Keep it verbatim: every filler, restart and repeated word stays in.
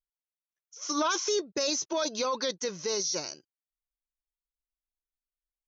Fluffy Baseball Yogurt Division.